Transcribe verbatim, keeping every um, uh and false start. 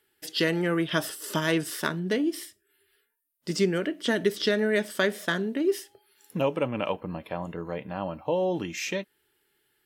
January has five Sundays. Did you know that this January has five Sundays? No, but I'm going to open my calendar right now, and holy shit.